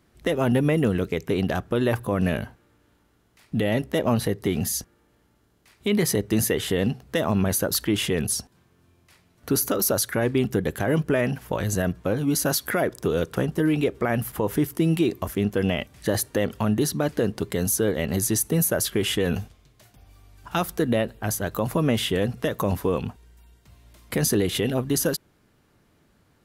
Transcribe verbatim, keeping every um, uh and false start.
Tap on the menu located in the upper left corner. Then tap on Settings. In the Settings section, tap on My Subscriptions. To stop subscribing to the current plan, for example, we subscribe to a twenty ringgit plan for fifteen gig of internet. Just tap on this button to cancel an existing subscription. After that, as a confirmation, tap Confirm. Cancellation of this subscription.